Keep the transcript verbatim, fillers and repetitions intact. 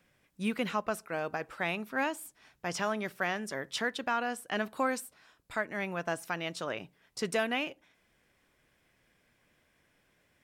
You can help us grow by praying for us, by telling your friends or church about us, and of course, partnering with us financially. To donate,